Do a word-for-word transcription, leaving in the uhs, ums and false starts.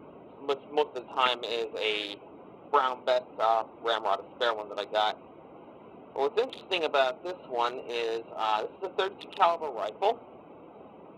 which most of the time is a brown best uh, ramrod, a spare one that I got. But what's interesting about this one is uh, this is a thirty-two caliber rifle.